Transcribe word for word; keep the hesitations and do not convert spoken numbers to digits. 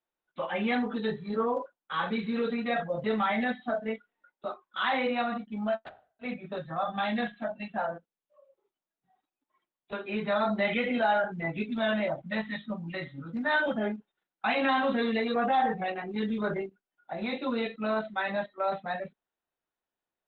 તો અહીંયા મૂક્યું છે zero, આ બી zero થઈ જાય, બધે માઈનસ છત્રીસ. તો આ એરિયામાંથી કિંમત લીધી તો જવાબ માઈનસ છત્રીસ આવે. તો એ જવાબ નેગેટિવ આવે. નેગેટિવ આવે એટલે એફ નું મૂલ્ય zero થી નાનું થયું. અહીં નાનું થયું એટલે એ વધારે થાય ને અહીંયા બી વધે. અહીંયા કેવું એક પ્લસ માઇનસ પ્લસ માઇનસ